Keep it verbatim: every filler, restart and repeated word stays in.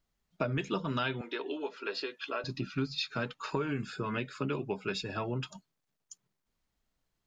Bei mittlerer Neigung der Oberfläche gleitet die Flüssigkeit keulenförmig von der Oberfläche herunter.